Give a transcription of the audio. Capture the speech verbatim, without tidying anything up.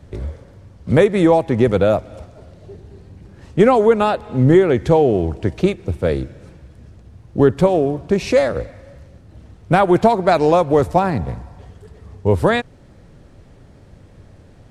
maybe you ought to give it up. You know, we're not merely told to keep the faith. We're told to share it. Now, we talk about a love worth finding. Well, friend,